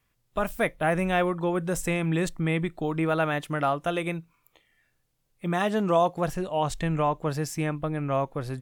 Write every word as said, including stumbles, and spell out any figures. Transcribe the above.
Perfect. I think I would go with the same list. May be कोडी वाला match में डालता, लेकिन imagine rock versus Austin, rock versus CM Punk and rock versus